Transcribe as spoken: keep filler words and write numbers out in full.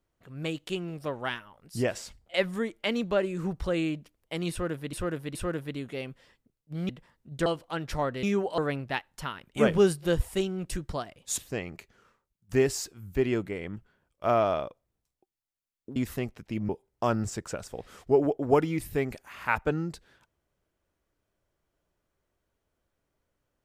making the rounds. Yes. Every anybody who played any sort of video, sort of video, sort of video game knew of Uncharted knew during that time. It right. was the thing to play. Think this video game. Uh, you think that the unsuccessful? What, what what do you think happened?